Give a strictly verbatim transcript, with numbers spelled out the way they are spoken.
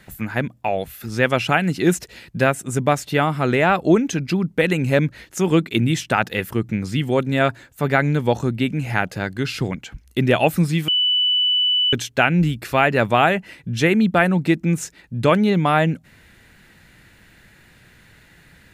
Hoffenheim auf. Sehr wahrscheinlich ist, dass Sebastian Haller und Jude Bellingham zurück in die Startelf rücken. Sie wurden ja vergangene Woche gegen Hertha geschont. In der Offensive wird dann die Qual der Wahl. Jamie Bino Gittens, Doniel Malen